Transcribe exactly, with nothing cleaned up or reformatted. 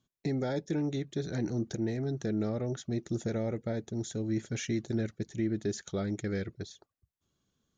Im Weiteren gibt es ein Unternehmen der Nahrungsmittelverarbeitung sowie verschiedener Betriebe des Kleingewerbes.